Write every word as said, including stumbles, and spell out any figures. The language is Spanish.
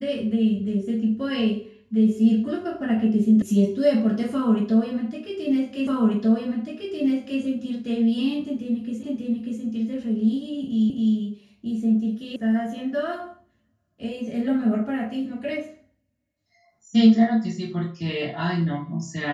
de, de, de ese tipo de, de círculo, pues para que te sientas, si es tu deporte favorito, obviamente que tienes que, favorito, obviamente que tienes que sentirte bien, te tienes que, te tienes que sentirte feliz y, y, y sentir que estás haciendo es, es lo mejor para ti, ¿no crees? Sí, claro que sí, porque, ay no, o sea,